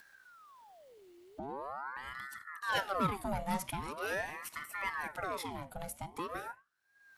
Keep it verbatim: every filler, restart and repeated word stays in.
¿Dónde me recomendás que vaya? Estoy estudiando de profesional con este tema.